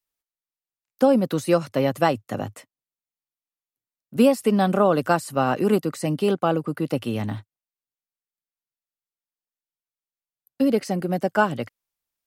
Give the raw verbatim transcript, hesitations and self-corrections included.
Toimitusjohtajat väittävät. Viestinnän rooli kasvaa yrityksen kilpailukykytekijänä. yhdeksänkymmentäkahdeksan.